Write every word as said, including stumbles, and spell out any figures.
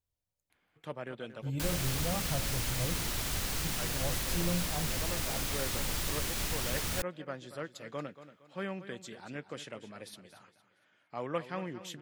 부터 발효된다고? 이를 증명할 것이다. 레바논 남부에서 프로젝트의 테러 기반 시설 재건은 허용되지 않을 것이라고 말했습니다. 아울러 향후 육십